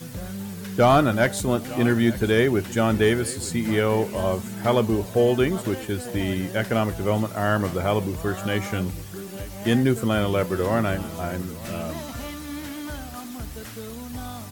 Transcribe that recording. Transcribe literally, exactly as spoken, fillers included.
Don, an excellent interview today with John Davis, the C E O of Qalipu Holdings, which is the economic development arm of the Qalipu First Nation in Newfoundland and Labrador. And I'm, I'm um,